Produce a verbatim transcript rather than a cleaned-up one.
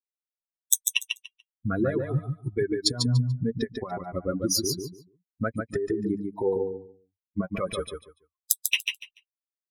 Malewa obedo cam me tekwaro pa bambisu ma kitede inyim koo ma toco.